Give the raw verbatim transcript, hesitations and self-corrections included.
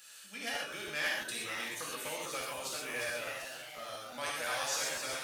we had a good manager team. I mean, from the Falcons, I also we had uh, Mike Dallas,